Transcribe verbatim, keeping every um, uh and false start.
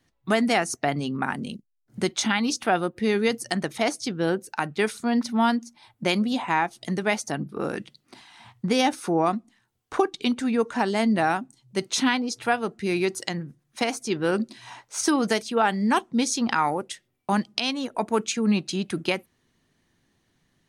when they are spending money. The Chinese travel periods and the festivals are different ones than we have in the Western world. Therefore, put into your calendar the Chinese travel periods and festival so that you are not missing out on any opportunity to get